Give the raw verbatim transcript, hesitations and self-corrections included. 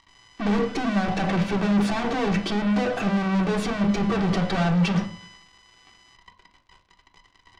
Betty nota che il fidanzato e il Kid hanno il medesimo tipo di tatuaggio.